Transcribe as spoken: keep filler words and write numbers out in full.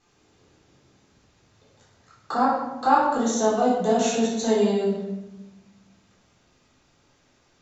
как как рисовать дашу из царевен